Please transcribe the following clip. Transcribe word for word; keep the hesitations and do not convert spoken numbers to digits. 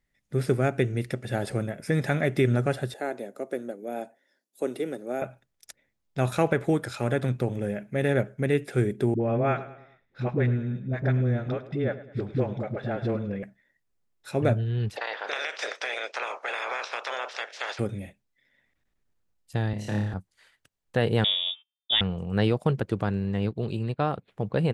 รู้สึกว่าเป็นมิตรกับประชาชนอ่ะซึ่งทั้งไอติมแล้วก็ชัดชาติเนี่ยก็เป็นแบบว่าคนที่เหมือนว่าเราเข้าไปพูดกับเขาได้ตรงๆเลยอ่ะไม่ได้แบบไม่ได้ถือตัวว่าเขาเป็นนักการเมืองเขาที่แบบสูงส่งกว่าประชาชนเลยอะเขาอืแบบมใช่ครับระลึกถึงตัวเองตลอดเวลาว่าเขาต้องรับใช้ประชาชนไงใช่ใช่ครับแต่อย่างอย่างนายกคนปัจจุบันนายกอุ๊งอิงนี่ก็ผมก็เห็น